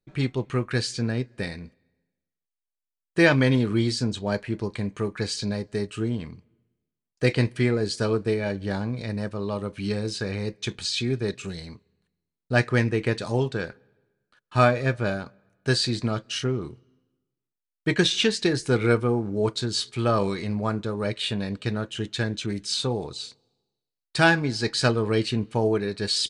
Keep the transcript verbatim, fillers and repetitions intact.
People procrastinate then? There are many reasons why people can procrastinate their dream. They can feel as though they are young and have a lot of years ahead to pursue their dream, like when they get older. However, this is not true. Because just as the river waters flow in one direction and cannot return to its source, time is accelerating forward at a speed